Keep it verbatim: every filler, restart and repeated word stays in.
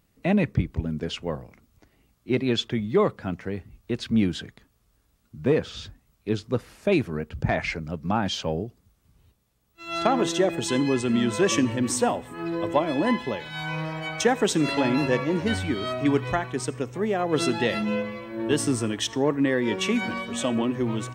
any people in this world. It is to your country its music. This is the favorite passion of my soul. Thomas Jefferson was a musician himself, a violin player. Jefferson claimed that in his youth he would practice up to three hours a day. This is an extraordinary achievement for someone who was